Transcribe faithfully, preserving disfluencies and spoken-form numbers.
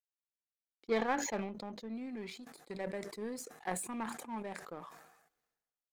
Pierras a longtemps tenu le gîte de la Batteuse à Saint-Martin-en-Vercors.